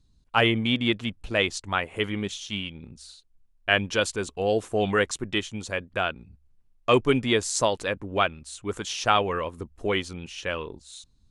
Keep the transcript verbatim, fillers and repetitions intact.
I immediately placed my heavy machines, and just as all former expeditions had done, opened the assault at once with a shower of the poison shells.